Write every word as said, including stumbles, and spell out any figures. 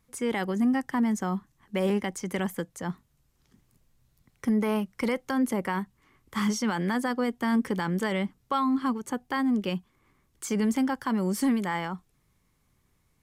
라고 생각하면서 매일같이 들었었죠. 근데 그랬던 제가 다시 만나자고 했던 그 남자를 뻥 하고 찼다는 게 지금 생각하면 웃음이 나요.